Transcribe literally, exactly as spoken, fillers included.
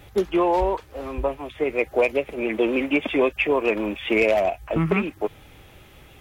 Yo, bueno, no sé, recuerdas, en el dos mil dieciocho renuncié a, al uh-huh. P R I.